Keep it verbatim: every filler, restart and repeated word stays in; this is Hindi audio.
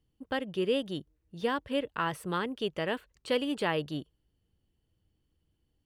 पर गिरेगी या फिर आसमान की तरफ चली जाएगी।